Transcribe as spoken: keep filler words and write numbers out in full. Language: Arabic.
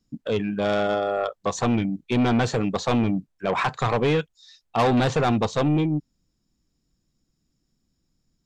ال- بصمم اما مثلا بصمم لوحات كهربيه، او مثلا بصمم